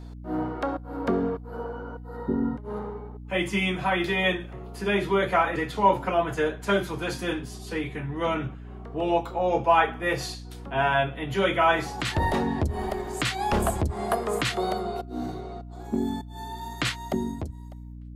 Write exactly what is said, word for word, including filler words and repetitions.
Hey team, how you doing? Today's workout is a twelve kilometer total distance, so you can run, walk or bike this. Um, enjoy guys.